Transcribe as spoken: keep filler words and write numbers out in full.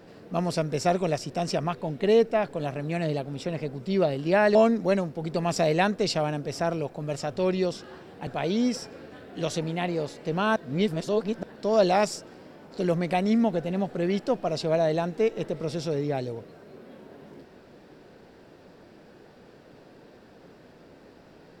Vamos a empezar con las instancias más concretas, con las reuniones de la Comisión Ejecutiva del Diálogo. Bueno, un poquito más adelante ya van a empezar los conversatorios al país, los seminarios temáticos, todas las, todos los mecanismos que tenemos previstos para llevar adelante este proceso de diálogo.